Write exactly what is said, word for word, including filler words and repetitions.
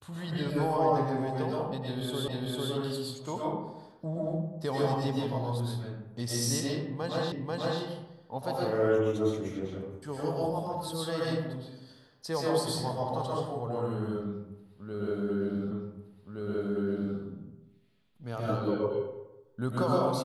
pluie de vent et de mauvais temps, et de soleil, de soleil qui se couche tôt, ou t'es en été pendant deux semaines. Et c'est magique, magique. En fait, Ouais, je vois ce que tu veux dire. tu reprends un peu de soleil. Tu sais, en plus, c'est trop important, je trouve, pour le, le, le, le, merde, le corps aussi.